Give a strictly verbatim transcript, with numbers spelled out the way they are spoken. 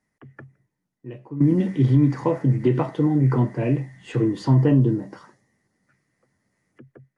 La commune est limitrophe du département du Cantal sur une centaine de mètres.